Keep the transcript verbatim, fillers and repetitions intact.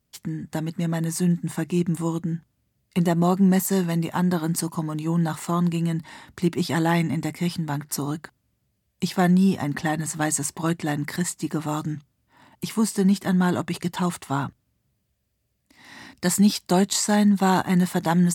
damit mir meine Sünden vergeben wurden. In der Morgenmesse, wenn die anderen zur Kommunion nach vorn gingen, blieb ich allein in der Kirchenbank zurück. Ich war nie ein kleines weißes Bräutlein Christi geworden. Ich wusste nicht einmal, ob ich getauft war. Das Nicht-Deutschsein war eine Verdammnis